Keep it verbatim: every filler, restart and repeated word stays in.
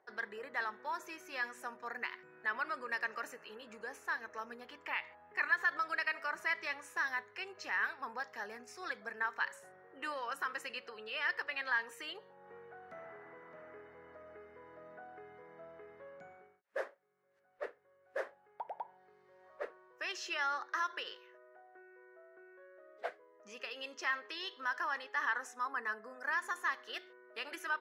berdiri dalam posisi yang sempurna. Namun menggunakan korset ini juga sangatlah menyakitkan. Karena saat menggunakan korset yang sangat kencang, membuat kalian sulit bernafas. Duh, sampai segitunya ya kepengen langsing? Facial A P. Jika ingin cantik, maka wanita harus mau menanggung rasa sakit yang disebabkan